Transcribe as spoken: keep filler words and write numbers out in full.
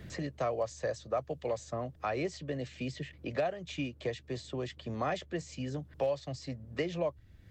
facilitar o acesso da população a esses benefícios e garantir que as pessoas que mais precisam possam se deslocar